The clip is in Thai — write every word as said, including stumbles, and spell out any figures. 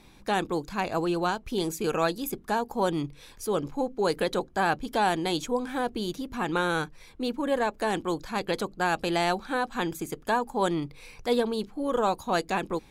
การปลูกถ่ายอวัยวะเพียงสี่ร้อยยี่สิบเก้าคนส่วนผู้ป่วยกระจกตาพิการในช่วงห้าปีที่ผ่านมามีผู้ได้รับการปลูกถ่ายกระจกตาไปแล้ว ห้าพันสี่สิบเก้าคนแต่ยังมีผู้รอคอยการปลูก